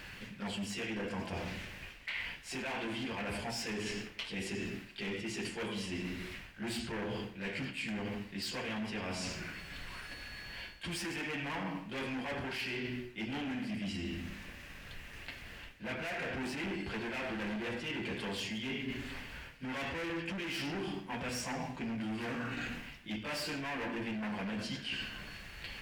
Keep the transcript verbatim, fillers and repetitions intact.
dans une série d'attentats. C'est l'art de vivre à la française qui a, été, qui a été cette fois visé. Le sport, la culture, les soirées en terrasse. Tous ces événements doivent nous rapprocher et non nous diviser. La plaque apposée près de l'Arbre de la Liberté le quatorze juillet nous rappelle tous les jours, en passant, que nous devons, et pas seulement lors d'événements dramatiques,